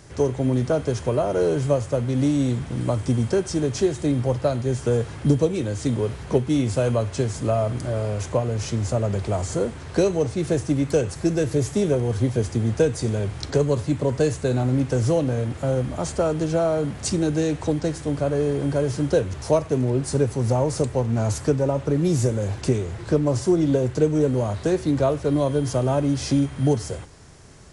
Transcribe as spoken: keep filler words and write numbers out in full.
O comunitate școlară își va stabili activitățile. Ce este important este, după mine, sigur, copiii să aibă acces la uh, școală și în sala de clasă, că vor fi festivități, cât de festive vor fi festivitățile, că vor fi proteste în anumite zone. Uh, asta deja ține de contextul în care, în care suntem. Foarte mulți refuzau să pornească de la premizele cheie, că măsurile trebuie luate, fiindcă altfel nu avem salarii și burse.